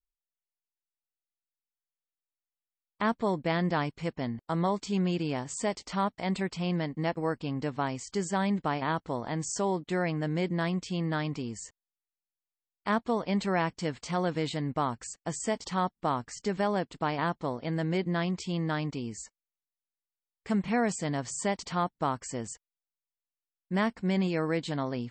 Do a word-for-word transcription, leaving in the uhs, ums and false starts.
Apple Bandai Pippin, a multimedia set-top entertainment networking device designed by Apple and sold during the mid nineteen nineties. Apple Interactive Television Box, a set-top box developed by Apple in the mid nineteen nineties. Comparison of set-top boxes. Mac Mini originally